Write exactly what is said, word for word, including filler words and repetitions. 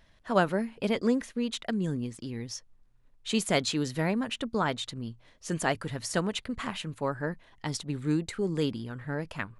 However, it at length reached Amelia's ears. She said she was very much obliged to me, since I could have so much compassion for her as to be rude to a lady on her account.